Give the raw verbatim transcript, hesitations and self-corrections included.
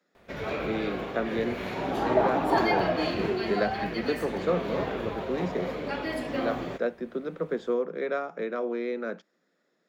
Eh, también de, de la actitud del profesor, ¿no? Lo que tú dices. La, la actitud del profesor era, era buena,